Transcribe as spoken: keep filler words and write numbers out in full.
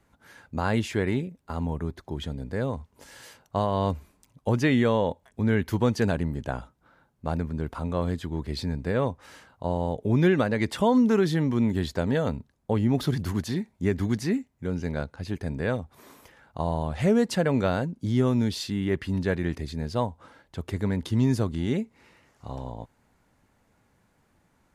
마이쉐리 아모르 듣고 오셨는데요. 어, 어제 이어 오늘 두 번째 날입니다. 많은 분들 반가워해주고 계시는데요. 어, 오늘 만약에 처음 들으신 분 계시다면 어, 이 목소리 누구지? 얘 누구지? 이런 생각 하실 텐데요. 어, 해외 촬영 간 이현우 씨의 빈자리를 대신해서 저 개그맨 김인석이 어,